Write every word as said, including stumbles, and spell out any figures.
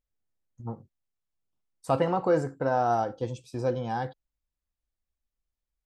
Não. Só tem uma coisa pra, que a gente precisa alinhar,